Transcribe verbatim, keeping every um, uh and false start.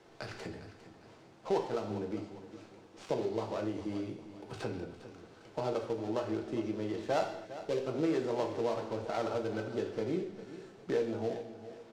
الكلم هو كلام النبي صلى الله عليه وسلم، وهذا فضل الله يؤتيه من يشاء. ولقد ميز الله تبارك وتعالى هذا النبي الكريم بأنه